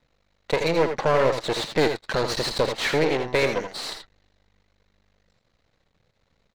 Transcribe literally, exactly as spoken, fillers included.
The inner part of the spit consists of three embayments.